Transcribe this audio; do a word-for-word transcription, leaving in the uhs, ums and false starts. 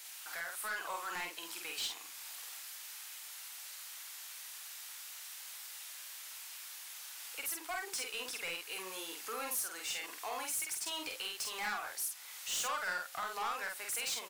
Care for an overnight incubation. It's important to incubate in the Buin solution only sixteen to eighteen hours. Shorter or longer fixation